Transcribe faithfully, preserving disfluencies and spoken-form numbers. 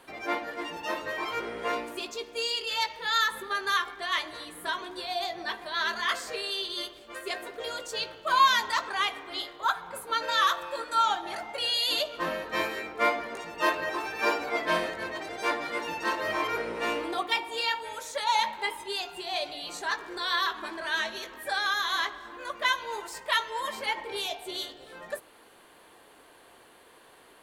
Все четыре космонавта, несомненно, хороши. К сердцу ключик подобрать бы, ох, космонавту номер три. Много девушек на свете, лишь одна понравится. Ну кому ж, кому же третий?